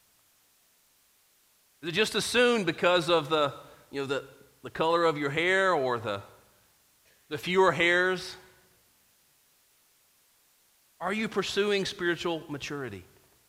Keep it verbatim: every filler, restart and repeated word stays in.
Is it just as soon because of the, you know, the, the color of your hair or the, the fewer hairs? Are you pursuing spiritual maturity?